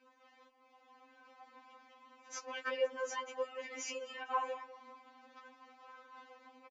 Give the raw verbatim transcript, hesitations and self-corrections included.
Сколько лет назад вы были синие авы?